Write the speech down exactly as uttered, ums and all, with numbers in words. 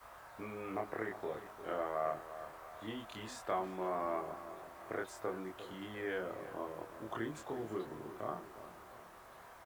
Наприклад, є якісь там представники українського вибору, так?